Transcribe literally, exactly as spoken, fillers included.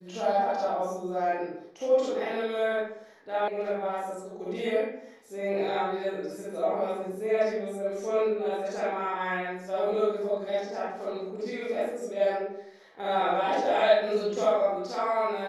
Bescheuert auch so sein Totem Animal, da war es das Krokodil. Deswegen haben wir das jetzt auch was nichts Negatives empfunden, dass ich da mal ein, zwei Hunde vorgerechnet habe, von einem Krokodil gefressen zu werden. Äh, war ich da halt in so Talk of the Town.